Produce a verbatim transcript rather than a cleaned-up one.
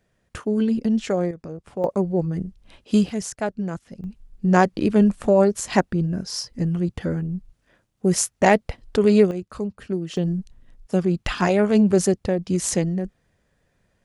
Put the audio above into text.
truly enjoyable for a woman, he has got nothing, not even false happiness in return. With that dreary conclusion, the retiring visitor descended